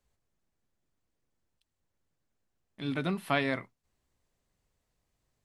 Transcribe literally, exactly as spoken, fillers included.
El Return Fire.